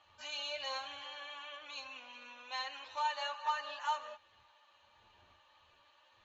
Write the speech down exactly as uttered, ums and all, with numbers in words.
تنزيلا ممن خلق الأرض